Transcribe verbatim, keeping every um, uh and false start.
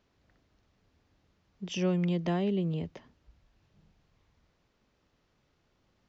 джой мне да или нет